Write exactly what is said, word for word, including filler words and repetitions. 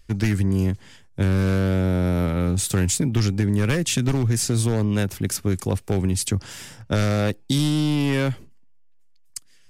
дивні е, сторінці, дуже дивні речі, другий сезон Netflix виклав повністю. Е, і